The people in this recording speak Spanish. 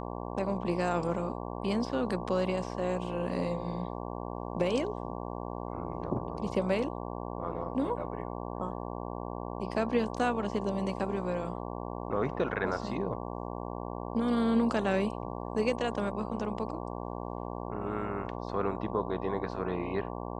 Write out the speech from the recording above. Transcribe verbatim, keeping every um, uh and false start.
Está complicado, pero pienso que podría ser eh, Bale. Christian Bale. No, no, ¿no? DiCaprio. Ah. DiCaprio estaba por decir también DiCaprio, pero... ¿No viste El Renacido? No, no, no, nunca la vi. ¿De qué trata? ¿Me puedes contar un poco? Mm, sobre un tipo que tiene que sobrevivir